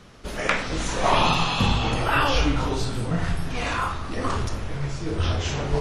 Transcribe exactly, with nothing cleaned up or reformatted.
Oh, wow. Should we close the door? Yeah. Yeah. Let me see if I